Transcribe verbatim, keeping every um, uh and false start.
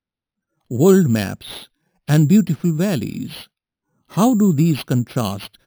World maps and beautiful valleys. How do these contrast